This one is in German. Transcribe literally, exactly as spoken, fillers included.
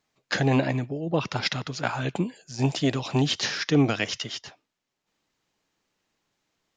können einen Beobachterstatus erhalten, sind jedoch nicht stimmberechtigt.